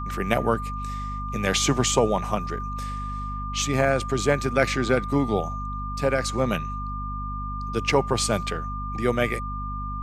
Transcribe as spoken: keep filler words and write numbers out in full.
Free Network in their Super Soul one hundred. She has presented lectures at Google, TEDx Women, the Chopra Center, the Omega